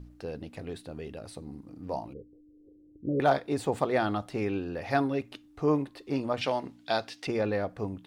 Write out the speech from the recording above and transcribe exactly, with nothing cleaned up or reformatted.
ni kan lyssna vidare som vanligt. Maila i så fall gärna till henrik punkt ingvarsson at telia punkt